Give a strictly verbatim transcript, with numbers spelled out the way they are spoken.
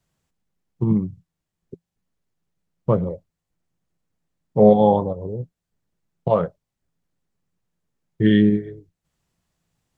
うん。はいはい。ああ、なるほど。はい。ええ。